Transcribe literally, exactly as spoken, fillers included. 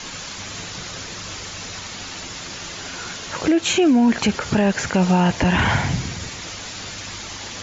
включи мультик про экскаватор.